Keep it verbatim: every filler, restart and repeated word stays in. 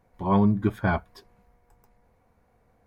braun gefärbt.